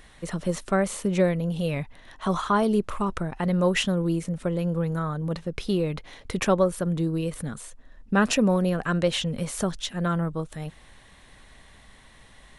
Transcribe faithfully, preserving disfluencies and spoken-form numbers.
of his first sojourning here, how highly proper an emotional reason for lingering on would have appeared to troublesome dubiousness. Matrimonial ambition is such an honourable thing.